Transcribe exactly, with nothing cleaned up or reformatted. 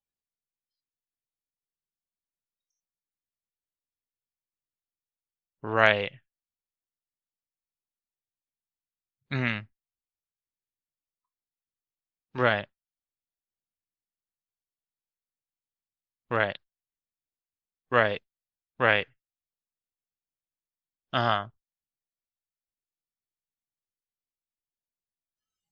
Right. Mhm. Right. Right. Right. Right. Uh-huh.